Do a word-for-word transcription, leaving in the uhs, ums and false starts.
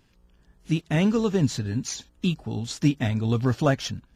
The angle of incidence equals the angle of reflection.